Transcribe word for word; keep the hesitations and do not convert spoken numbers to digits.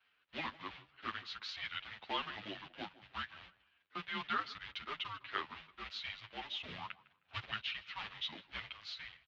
One of them, having succeeded in climbing aboard a portable rig, had the audacity to enter a cabin and seize upon a sword, with which he threw himself into the sea.